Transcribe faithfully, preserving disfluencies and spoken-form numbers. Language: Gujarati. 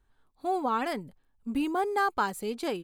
હું વાળંદ ભિમન્ના પાસે જઈશ.